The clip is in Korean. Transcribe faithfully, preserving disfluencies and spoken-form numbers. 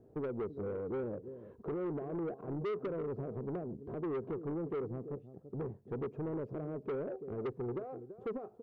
수가 됐어요. 네. 그럴 마음이 안 될 거라고 생각하지만 다들 이렇게 긍정적으로 생각합시다. 네, 저도 천원을 사랑할게요. 알겠습니다. 소사!